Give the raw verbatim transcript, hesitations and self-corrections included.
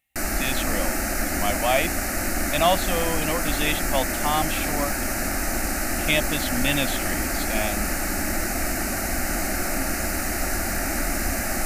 Israel with my wife, and also an organization called Tom Short Campus Ministries. And